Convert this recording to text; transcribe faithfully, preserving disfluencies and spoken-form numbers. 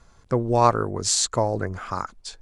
The water was scalding hot.